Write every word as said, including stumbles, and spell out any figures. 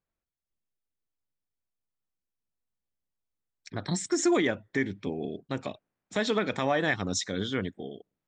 まあ、タスクすごいやってると、なんか、最初なんかたわいない話から徐々にこう、